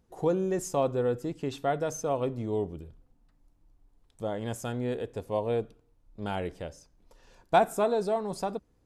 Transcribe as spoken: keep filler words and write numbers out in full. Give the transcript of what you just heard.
کل صادراتی کشور دست آقای دیور بوده و این اصلا یه اتفاق معرکه است. بعد سال هزار و نهصد